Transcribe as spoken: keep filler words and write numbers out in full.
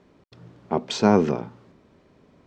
αψάδα